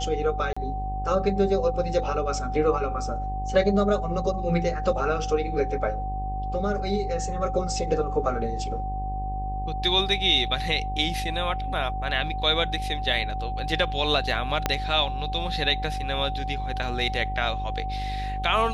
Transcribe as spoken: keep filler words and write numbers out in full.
Hero পাইনি, তাও কিন্তু যে ওর প্রতি যে ভালোবাসা, দৃঢ় ভালোবাসা, সেটা কিন্তু আমরা অন্য কোনো মুভিতে এত ভালো স্টোরি কিন্তু দেখতে পাই। তোমার ওই সিনেমার কোন সিনটা তোমার খুব ভালো লেগেছিল? সত্যি বলতে কি মানে এই সিনেমাটা না মানে আমি কয়বার দেখছি আমি জানি না, তো যেটা বললা যে আমার দেখা অন্যতম সেরা একটা সিনেমা যদি হয় তাহলে এটা একটা হবে। কারণ